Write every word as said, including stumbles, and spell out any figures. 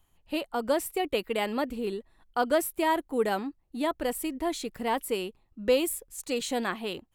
हे अगस्त्य टेकड्यांमधील अगस्त्यारकूडम या प्रसिद्ध शिखराचे बेस स्टेशन आहे.